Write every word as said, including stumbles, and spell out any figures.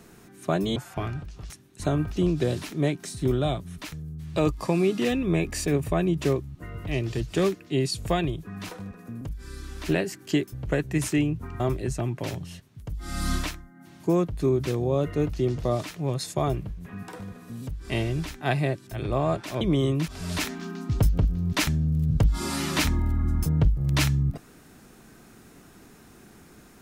Funny, fun, something that makes you laugh. A comedian makes a funny joke and the joke is funny. Let's keep practicing some examples. Go to the water theme park was fun, and I had a lot of mean.